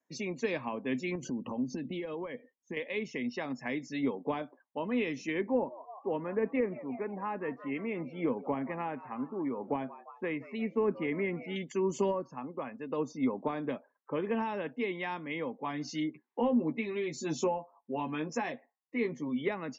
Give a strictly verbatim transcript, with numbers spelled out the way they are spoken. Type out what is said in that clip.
性最好的金属铜是第二位，所以 A 选项材质有关。我们也学过，我们的电阻跟它的截面积有关，跟它的长度有关，所以 C 说截面积，猪说长短，这都是有关的。可是跟它的电压没有关系。欧姆定律是说我们在电阻一样的情